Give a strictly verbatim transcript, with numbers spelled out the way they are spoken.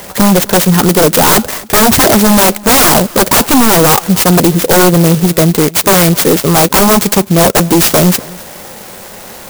can this person help me get a job? But that's why as I'm like, wow, like I can learn a lot from somebody who's older than me, who's been through experiences, and like I want to take note of these things